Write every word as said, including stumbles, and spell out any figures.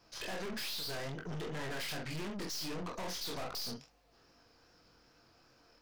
erwünscht zu sein und in einer stabilen Beziehung aufzuwachsen.